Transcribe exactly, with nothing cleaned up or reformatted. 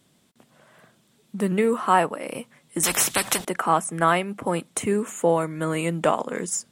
The new highway is expected to cost nine point two four million dollars.